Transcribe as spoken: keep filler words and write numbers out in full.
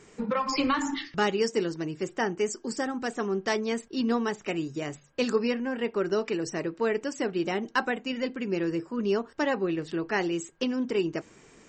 próximas. Varios de los manifestantes usaron pasamontañas y no mascarillas. El gobierno recordó que los aeropuertos se abrirán a partir del primero de junio para vuelos locales en un treinta por ciento.